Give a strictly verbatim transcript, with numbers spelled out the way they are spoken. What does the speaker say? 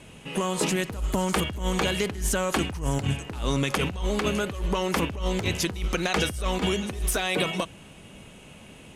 Ground straight up pound for pound, girl, you deserve the crown. I'll make you moan when we go round for round, get you deep in the sound with the tiger.